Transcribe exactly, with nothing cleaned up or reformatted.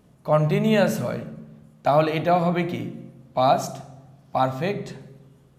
continuous হয় তাহলে এটাও হবে কি পাস্ট পারফেক্ট